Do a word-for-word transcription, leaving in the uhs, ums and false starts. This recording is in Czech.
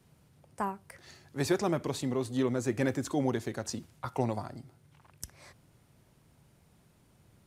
Tak. Vysvětleme prosím rozdíl mezi genetickou modifikací a klonováním.